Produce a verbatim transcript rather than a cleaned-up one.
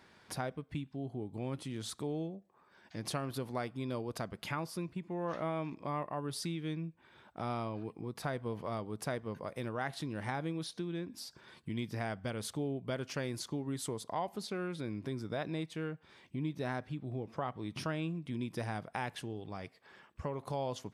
type of people who are going to your school, in terms of like, you know, what type of counseling people are um, are, are receiving, uh, what, what type of uh, what type of uh, interaction you're having with students. You need to have better school, better trained school resource officers and things of that nature. You need to have people who are properly trained. You need to have actual like protocols for